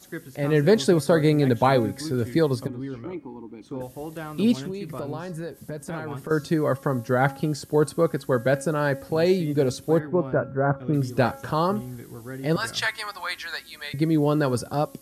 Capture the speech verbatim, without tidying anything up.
And eventually we'll start getting into bye weeks, so the field is going to be remote. So we'll hold down the Each week, the lines that Betts and I refer to are from DraftKings Sportsbook. It's where Betts and I play. You can go to sportsbook dot draftkings dot com. And let's check in with the wager that you made. Give me one that was up